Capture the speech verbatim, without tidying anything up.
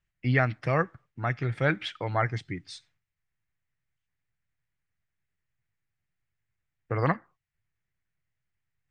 Ian Thorpe, Michael Phelps o Mark Spitz. ¿Perdona?